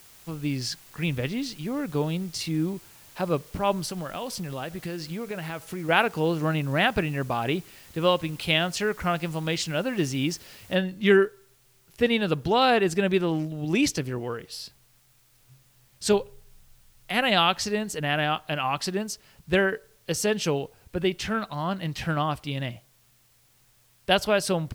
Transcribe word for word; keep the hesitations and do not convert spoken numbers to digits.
of these green veggies, you're going to have a problem somewhere else in your life because you're going to have free radicals running rampant in your body, developing cancer, chronic inflammation, and other disease, and your thinning of the blood is going to be the least of your worries. So antioxidants and, anti- and oxidants, they're essential, but they turn on and turn off D N A. That's why it's so